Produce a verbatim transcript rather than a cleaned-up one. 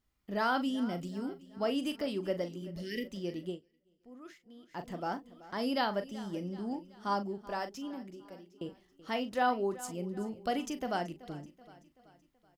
ರಾವಿ ನದಿಯು ವೈದಿಕ ಯುಗದಲ್ಲಿ ಭಾರತೀಯರಿಗೆ ಪುರುಷ್ಣಿ ಅಥವಾ ಐರಾವತಿ ಎಂದೂ ಹಾಗೂ ಪ್ರಾಚೀನ ಗ್ರೀಕರಿಗೆ ಹೈಡ್ರಾವೋಟ್ಸ್ ಎಂದೂ ಪರಿಚಿತವಾಗಿತ್ತು.